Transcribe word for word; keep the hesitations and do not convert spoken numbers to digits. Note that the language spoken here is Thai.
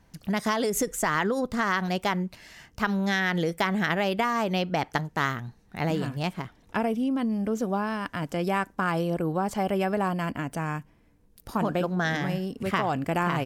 นะคะหรือศึกษาลู่ทางในการทำงานหรือการหารายได้ในแบบต่างๆอะไรอย่างนี้ค่ะอะไรที่มันรู้สึกว่าอาจจะยากไปหรือว่าใช้ระยะเวลานานอาจจะผ่อนไปลงมาไว้ก่อนก็ได้